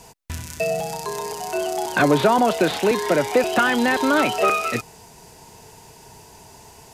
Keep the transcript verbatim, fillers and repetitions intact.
I was almost asleep for the fifth time that night. It